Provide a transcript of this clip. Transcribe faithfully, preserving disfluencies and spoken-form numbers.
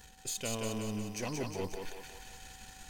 Stone Jungle Book.